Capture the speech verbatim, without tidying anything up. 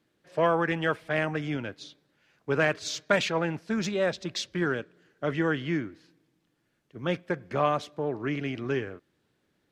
forward in your family units with that special enthusiastic spirit of your youth to make the gospel really live.